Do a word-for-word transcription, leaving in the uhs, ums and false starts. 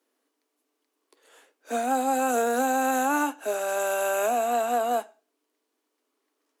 Ah, ah, ah.